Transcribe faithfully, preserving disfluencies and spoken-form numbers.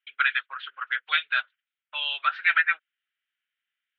emprende por su propia cuenta o básicamente